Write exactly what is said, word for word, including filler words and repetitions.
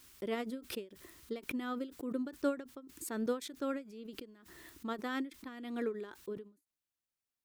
രാജു ഖേർ ലക്നൌവിൽ കുടുംബത്തോടൊപ്പം സന്തോഷത്തോടെ ജീവിക്കുന്ന മതാനുഷ്ഠാനങ്ങളുള്ള ഒരു